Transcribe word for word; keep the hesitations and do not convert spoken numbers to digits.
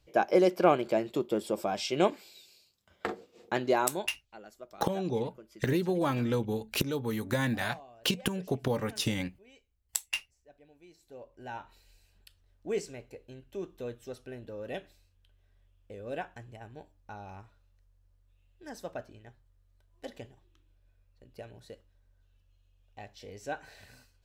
elettronica in tutto il suo fascino. Andiamo alla svapata. Congo, ribo wang lobo, kilobo Uganda, kitunku porro ching. Qui abbiamo visto la Wismec in tutto il suo splendore e ora andiamo a una svapatina. Perché no? Sentiamo se è accesa.